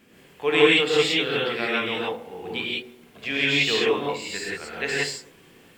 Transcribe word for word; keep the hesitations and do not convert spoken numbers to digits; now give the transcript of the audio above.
コリント信徒の手紙のにじゅういち章のいち節からです。